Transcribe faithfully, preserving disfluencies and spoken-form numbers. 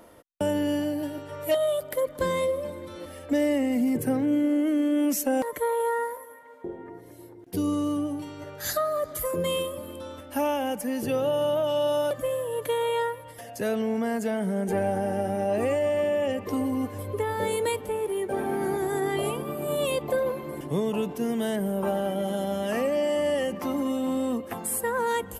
एक पल में ही थम सा गया तू हाथ में हाथ जो दे गया। चलूं मैं जहाँ जाए तू दाएं में तेरे बाएं तू रुत में हवाए तू साथ